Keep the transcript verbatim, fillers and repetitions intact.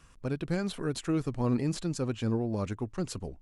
but it depends for its truth upon an instance of a general logical principle,